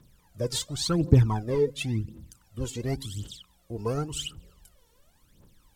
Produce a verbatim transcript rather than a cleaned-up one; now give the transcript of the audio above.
da discussão permanente dos direitos humanos,